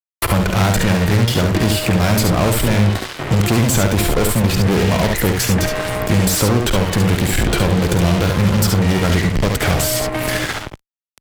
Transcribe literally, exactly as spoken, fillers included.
und Adrian Winkler und ich gemeinsam aufnehmen und gegenseitig veröffentlichen wir immer abwechselnd den Soul Talk, den wir geführt haben miteinander in unseren jeweiligen Podcasts.